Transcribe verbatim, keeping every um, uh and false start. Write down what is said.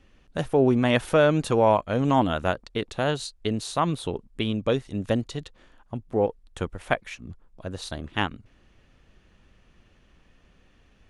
Therefore we may affirm to our own honour that it has in some sort been both invented and brought to perfection by the same hand.